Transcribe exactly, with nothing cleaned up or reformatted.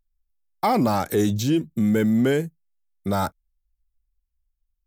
A na-eji mmemme na